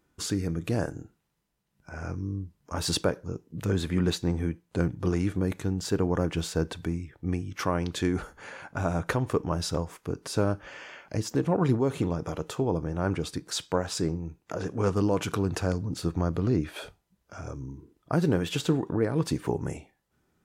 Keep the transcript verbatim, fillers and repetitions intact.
see him again. Um, I suspect that those of you listening who don't believe may consider what I've just said to be me trying to uh, comfort myself, but uh, it's not really working like that at all. I mean, I'm just expressing, as it were, the logical entailments of my belief. Um, I don't know, it's just a reality for me.